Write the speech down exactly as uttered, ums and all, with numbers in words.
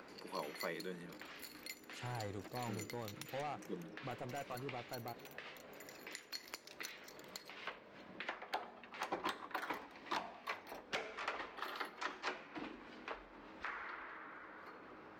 ภูเขาไฟด้วยใช่ไหมใช่ถูกต้องคุณต้นเพราะว่าบัสจำได้ตอนที่บัสไปบัส